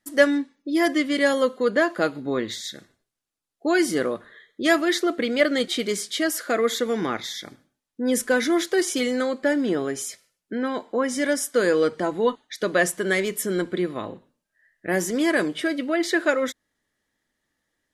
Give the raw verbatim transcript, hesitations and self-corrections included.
Звездам я доверяла куда как больше. К озеру я вышла примерно через час хорошего марша. Не скажу, что сильно утомилась, но озеро стоило того, чтобы остановиться на привал. Размером чуть больше хорошего.